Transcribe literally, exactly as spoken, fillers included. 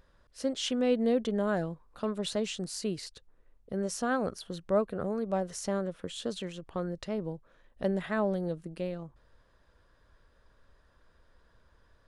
Since she made no denial, conversation ceased, and the silence was broken only by the sound of her scissors upon the table and the howling of the gale.